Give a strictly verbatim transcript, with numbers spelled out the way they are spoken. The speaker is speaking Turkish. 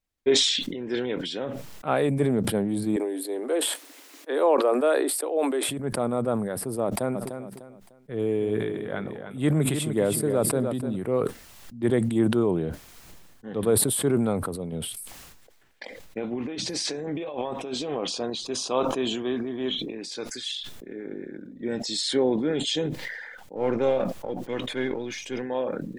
beş indirim yapacağım. Ha, indirim yapacağım yüzde yirmi yüzde yirmi beş. E, oradan da işte on beş yirmi tane adam gelse zaten, zaten e, yani yirmi kişi gelse zaten bin euro direkt girdi oluyor. Dolayısıyla sürümden kazanıyorsun. Ya burada işte senin bir avantajın var. Sen işte sağ tecrübeli bir e, satış e, yöneticisi olduğun için orada o portföy oluşturma